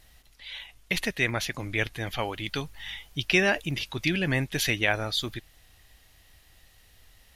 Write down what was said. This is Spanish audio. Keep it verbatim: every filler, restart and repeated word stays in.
Este tema se convierte en favorito y queda indiscutiblemente sellada su victoria.